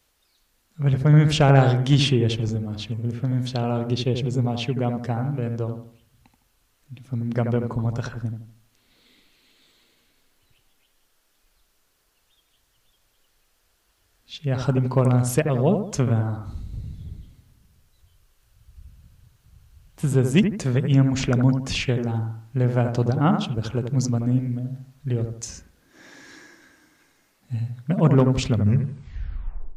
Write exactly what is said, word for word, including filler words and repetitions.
אבל לפעמים אפשר להרגיש שיש בזה משהו, ולפעמים אפשר להרגיש שיש בזה משהו גם כאן, באנדור. לפעמים גם במקומות אחרים. שיחד עם כל השערות והתזזית ואי המושלמות של הלב והתודעה, שבהחלט מוזמנים להיות מאוד לא מושלמים.